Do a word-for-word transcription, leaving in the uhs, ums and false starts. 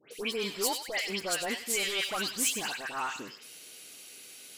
in den Sog der Insolvenzserie von Süßner geraten.